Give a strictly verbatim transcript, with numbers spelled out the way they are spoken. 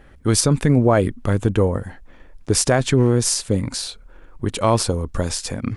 It was something white by the door, the statue of a sphinx, which also oppressed him.